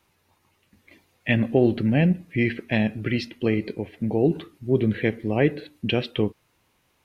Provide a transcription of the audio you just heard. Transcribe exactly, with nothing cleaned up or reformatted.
An old man with a breastplate of gold wouldn't have lied just talking.